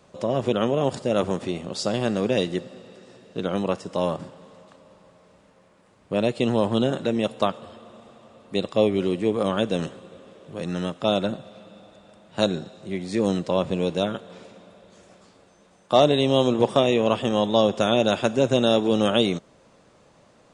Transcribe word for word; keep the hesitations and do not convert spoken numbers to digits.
طواف العمرة مختلف فيه، والصحيح أنه لا يجب للعمرة طواف، ولكن هو هنا لم يقطع بالقول بالوجوب أو عدمه، وإنما قال هل يجزئ من طواف الوداع. قال الإمام البخاري رحمه الله تعالى: حدثنا أبو نعيم